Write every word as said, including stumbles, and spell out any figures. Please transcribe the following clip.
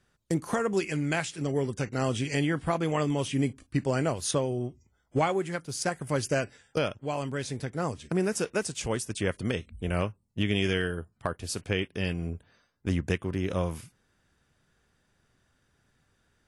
incredibly enmeshed in the world of technology, and you're probably one of the most unique people I know. So why would you have to sacrifice that uh, while embracing technology? I mean, that's a that's a choice that you have to make. You know, you can either participate in the ubiquity of